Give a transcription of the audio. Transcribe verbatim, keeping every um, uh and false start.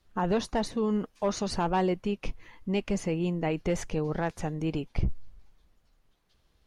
Adostasun oso zabaletik nekez egin daitezke urrats handirik.